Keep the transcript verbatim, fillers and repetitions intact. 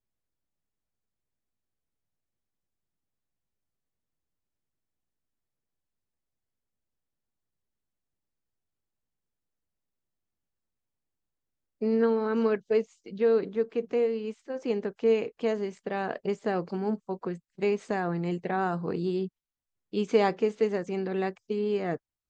No, amor, pues yo, yo que te he visto, siento que, que has estra- estado como un poco estresado en el trabajo y, y sea que estés haciendo la actividad.